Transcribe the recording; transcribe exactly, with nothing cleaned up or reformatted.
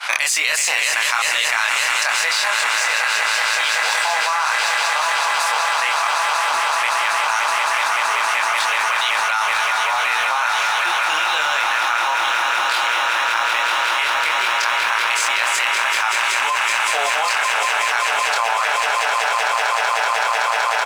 เอส ซี เอส นะครับในการจัดเซสชั่นพิเศษที่หัวข้อว่าเราขนส่งในความเป็นอย่างไรในในในในในในวันนี้เราเนี่ยเรียกได้ว่าคือพื้นเลยนะครับก็มีทีมนะครับเป็นทีมมาร์เก็ตติ้งจากทาง เอส ซี เอส นะครับรวมถึงโค้ชนะครับโค้ชจอย